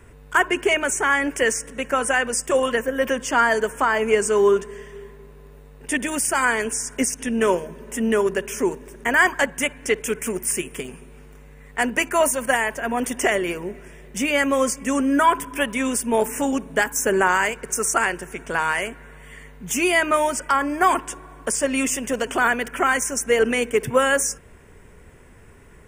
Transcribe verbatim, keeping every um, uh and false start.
I became a scientist because I was told as a little child of five years old, to do science is to know, to know the truth. And I'm addicted to truth-seeking. And because of that, I want to tell you, G M Os do not produce more food. That's a lie. It's a scientific lie. G M Os are not a solution to the climate crisis. They'll make it worse.